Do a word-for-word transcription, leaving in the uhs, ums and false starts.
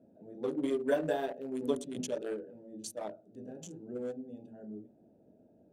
And we looked, we had read that, and we looked at each other, and we just thought, did that just ruin the entire movie?